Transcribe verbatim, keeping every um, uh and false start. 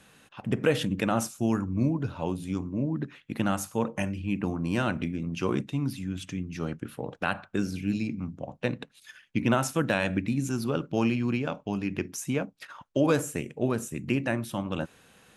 Depression, you can ask for mood. How's your mood? You can ask for anhedonia. Do you enjoy things you used to enjoy before? That is really important. You can ask for diabetes as well, polyuria, polydipsia, O S A, O S A, daytime somnolence.